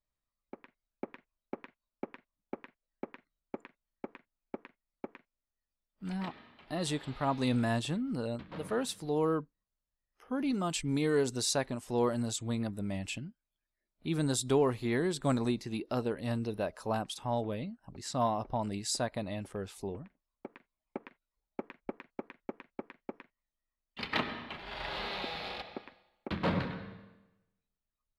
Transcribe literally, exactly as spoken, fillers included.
Now, as you can probably imagine, the, the first floor pretty much mirrors the second floor in this wing of the mansion. Even this door here is going to lead to the other end of that collapsed hallway that we saw up on the second and first floor.